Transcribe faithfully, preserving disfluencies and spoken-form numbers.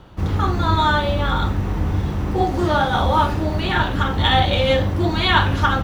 ทำอะไรอ่ะกูเบื่อแล้วอ่ะกูไม่อยากทำ แอร์ เอ กูไม่อยากทำ